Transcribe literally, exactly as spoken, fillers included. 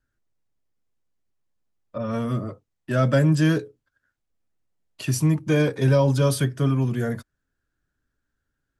Aa, ya bence kesinlikle ele alacağı sektörler olur yani